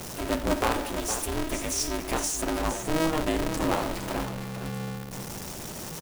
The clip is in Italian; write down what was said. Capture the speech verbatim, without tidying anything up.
delle due parti distinte che si incastrano una dentro l'altra.